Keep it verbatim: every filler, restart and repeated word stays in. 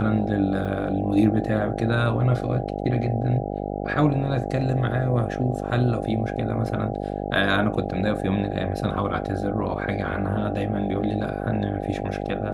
للمدير بتاعي وكده، وانا في اوقات كتيره جدا بحاول ان انا اتكلم معاه واشوف هل لو في مشكله مثلا. آه، انا كنت مضايق في يوم من الايام مثلا احاول اعتذر او حاجه عنها، دايما بيقول لي لا، ان مفيش مشكله.